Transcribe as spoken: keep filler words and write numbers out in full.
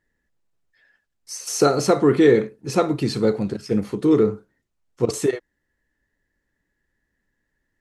Sa- Sabe por quê? Sabe o que isso vai acontecer no futuro? Você